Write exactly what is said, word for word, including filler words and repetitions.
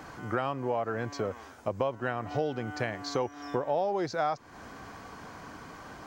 groundwater into above ground holding tanks. So we're always asked